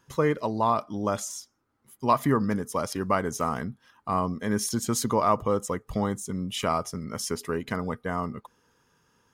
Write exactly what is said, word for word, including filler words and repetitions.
played a lot less, a lot fewer minutes last year by design. Um, and his statistical outputs like points and shots and assist rate kind of went down